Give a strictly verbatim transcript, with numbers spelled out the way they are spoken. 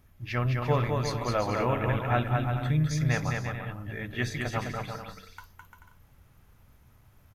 John Collins colaboró en el álbum Twin Cinema de Jessica Simpson.